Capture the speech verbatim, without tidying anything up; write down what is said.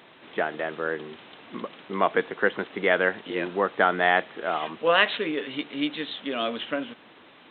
John Denver and Muppets of Christmas Together. Yeah. You worked on that. Um, well, actually, he he just, you know, I was friends with